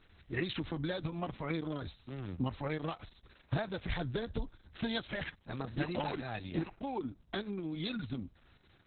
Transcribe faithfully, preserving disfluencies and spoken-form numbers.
يعيشوا في بلادهم مرفوعي الرأس مرفوعي الرأس هذا في حد ذاته سيصح. يقول, يقول أنه يلزم